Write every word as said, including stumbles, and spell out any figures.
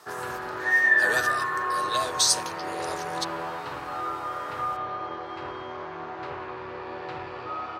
However, a low secondary average